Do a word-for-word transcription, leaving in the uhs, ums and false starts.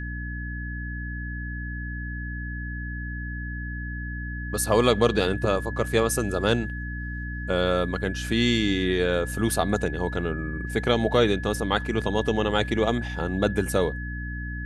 بس هقول لك برضه، يعني انت فكر فيها مثلا زمان، آه، ما كانش فيه آه، فلوس عامة. يعني هو كان الفكرة مقايضة، انت مثلا معاك كيلو طماطم وانا معاك كيلو قمح، هنبدل سوا.